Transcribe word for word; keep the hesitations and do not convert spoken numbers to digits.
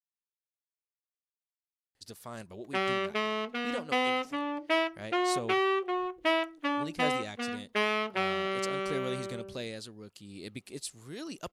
is defined by what we do not know. We don't know anything, right? So Malik has the accident. Uh, it's unclear whether he's going to play as a rookie. It be- it's really up